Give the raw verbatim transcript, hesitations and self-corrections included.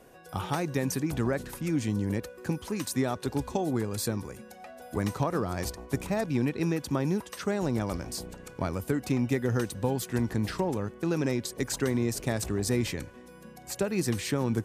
A high-density direct fusion unit completes the optical coal wheel assembly. When cauterized, the cab unit emits minute trailing elements, while a thirteen gigahertz Bolstron controller eliminates extraneous castorization. Studies have shown the